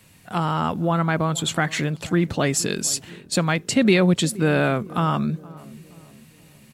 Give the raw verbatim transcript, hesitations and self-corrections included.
uh, one of my bones was fractured in three places. So my tibia, which is the um,